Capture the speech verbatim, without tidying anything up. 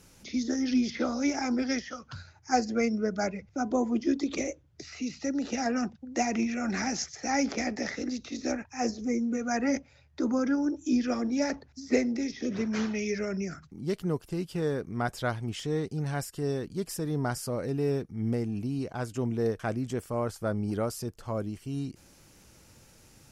چیزای ریشه های عمیقش رو از بین ببره و با وجودی که سیستمی که الان در ایران هست سعی کرده خیلی چیزا رو از بین ببره، دوباره اون ایرانیت زنده شده میون ایرانیان. یک نکته‌ای که مطرح میشه این هست که یک سری مسائل ملی از جمله خلیج فارس و میراث تاریخی